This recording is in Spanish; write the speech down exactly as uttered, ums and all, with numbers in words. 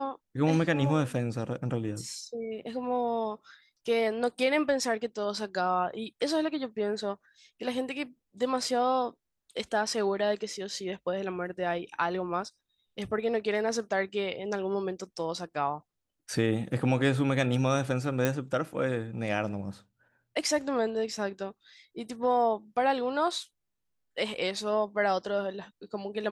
Es como un Es mecanismo de como, defensa re- en realidad. sí, es como que no quieren pensar que todo se acaba. Y eso es lo que yo pienso, que la gente que demasiado está segura de que sí o sí después de la muerte hay algo más, es porque no quieren aceptar que en algún momento todo se acaba. Sí, es como que su mecanismo de defensa en vez de aceptar fue negar nomás. Exactamente, exacto. Y tipo, para algunos es eso, para otros es la- como que la